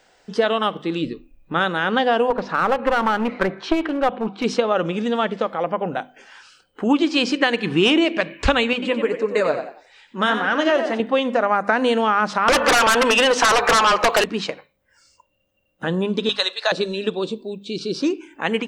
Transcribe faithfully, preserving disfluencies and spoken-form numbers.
ఇచ్చారో నాకు తెలియదు. మా నాన్నగారు ఒక సాలగ్రామాన్ని ప్రత్యేకంగా పూజ చేసేవారు, మిగిలిన వాటితో కలపకుండా పూజ చేసి దానికి వేరే పెద్ద నైవేద్యం పెడుతుండేవారు. మా నాన్నగారు చనిపోయిన తర్వాత నేను ఆ సాలగ్రామాన్ని మిగిలిన సాలగ్రామాలతో కలిపేశాను. అన్నింటికీ కలిపి కాసి నీళ్లు పోసి పూజ చేసేసి అన్నిటికీ